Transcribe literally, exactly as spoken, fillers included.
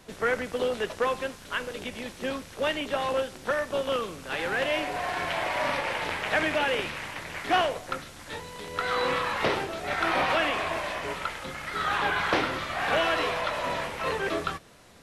For every balloon that's broken, I'm going to give you two, twenty dollars per balloon. Are you ready? Everybody, go! twenty.